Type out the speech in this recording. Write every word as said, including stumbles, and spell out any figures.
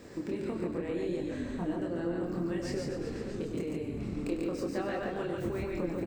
complejo, que por ahí, hablando con algunos comercios, este, que consultaba cómo les fue con